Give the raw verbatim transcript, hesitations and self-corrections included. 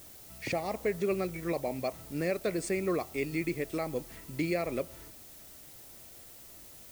sharp എഡ്ജുകൾ നൽകിയിട്ടുള്ള bumper, നേർത്ത ഡിസൈനിലുള്ള L E D ഹെഡ്ലാമ്പും D R എല്ലും